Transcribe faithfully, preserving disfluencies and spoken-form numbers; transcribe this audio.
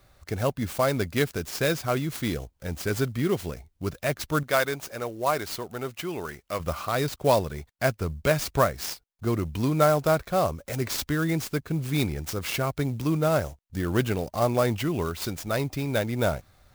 can help you find the gift that says how you feel and says it beautifully, with expert guidance and a wide assortment of jewelry of the highest quality at the best price. Go to Blue Nile dot com and experience the convenience of shopping Blue Nile, the original online jeweler since nineteen ninety-nine.